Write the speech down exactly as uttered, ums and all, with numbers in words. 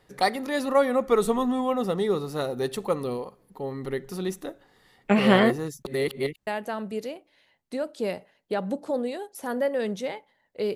Cada quien trae su rollo, ¿no? Pero somos muy buenos amigos. O sea, de hecho, cuando, como mi proyecto solista, eh, a Aha. veces de Lerden biri diyor ki ya bu konuyu senden önce